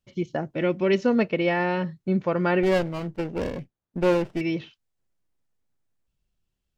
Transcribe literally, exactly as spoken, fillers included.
Quizá, pero por eso me quería informar bien antes de, de decidir.